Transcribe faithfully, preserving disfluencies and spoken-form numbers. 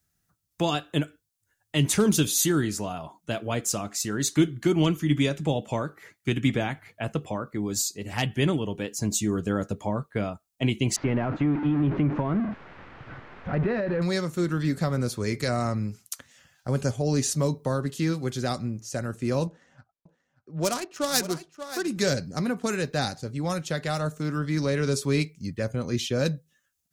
But in, in terms of series, Lyle, that White Sox series, good good one for you to be at the ballpark. Good to be back at the park. It was it had been a little bit since you were there at the park. Uh, anything stand out to you? Eat anything fun? I did, and we have a food review coming this week. Um, I went to Holy Smoke Barbecue, which is out in center field. What I tried what was I tried. pretty good. I'm going to put it at that. So if you want to check out our food review later this week, you definitely should.